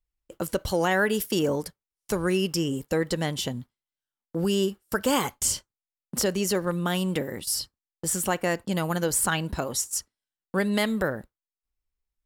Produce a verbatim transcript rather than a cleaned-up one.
of the polarity field, three D, third dimension, we forget. So these are reminders. This is like a, you know, one of those signposts. Remember,